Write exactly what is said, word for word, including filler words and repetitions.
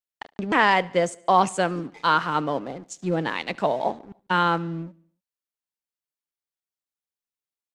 we had this awesome aha moment, you and I, Nicole. Um,